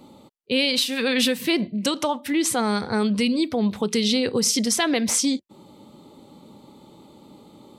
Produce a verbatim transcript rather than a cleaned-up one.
Et je, je fais d'autant plus un, un déni pour me protéger aussi de ça, même si